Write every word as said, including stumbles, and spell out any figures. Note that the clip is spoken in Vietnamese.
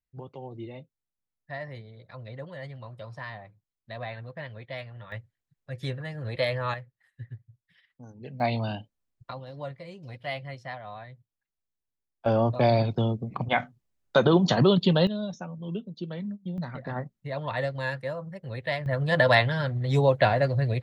Bô tô gì đấy? Thế thì ông nghĩ đúng rồi đó, nhưng mà ông chọn sai rồi. Đại bàng là có khả năng ngụy trang ông nội. Con chim nó mới có ngụy trang thôi. Ừ, biết ngay mà. Ông lại quên cái ý ngụy trang hay sao rồi? Ờ ok, Còn tôi cũng công nhận. Tại tôi cũng chả biết con chim đấy nữa, sao tôi biết con chim đấy nó như thế nào thì, trời. thì ông loại được mà, kiểu ông thấy ngụy trang thì ông nhớ đại bàng nó vua bầu trời đâu, còn phải ngụy